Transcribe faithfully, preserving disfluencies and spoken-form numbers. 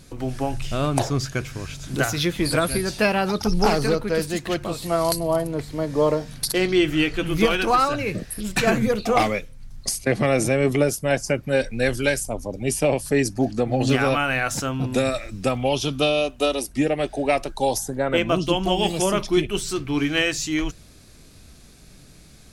Бомбонки. А, не съм се качвал още. Да, да си жив и здрав и да те радват отборите, на които тези, които палци. Сме онлайн, не сме горе. Еми и вие като виртуални. Дойдете се. За тях виртуални. Абе, Стефане, вземе влез най-сетне, не влез, а върни се във Фейсбук, да може Няма, да, не, аз съм... да, да може да, да разбираме кога такова сега не е. Ема то много хора, всички... които са дори не си